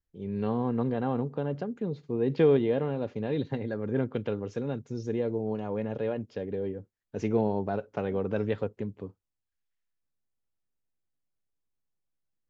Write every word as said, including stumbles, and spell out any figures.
Y no, no han ganado nunca una Champions. Pues de hecho, llegaron a la final y la, y la perdieron contra el Barcelona. Entonces sería como una buena revancha, creo yo. Así como para, para recordar viejos tiempos.